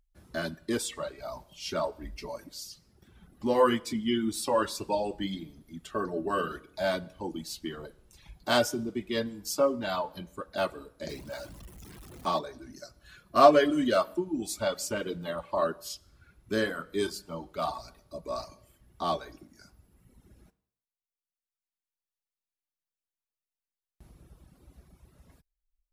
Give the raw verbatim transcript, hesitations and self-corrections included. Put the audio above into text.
and Israel shall rejoice. Glory to you, source of all being, eternal Word and Holy Spirit, as in the beginning, so now, and forever. Amen. Alleluia. Alleluia. Fools have said in their hearts, there is no God above. Alleluia.